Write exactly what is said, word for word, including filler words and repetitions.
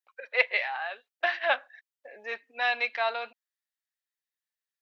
अरे यार! जितना निकालो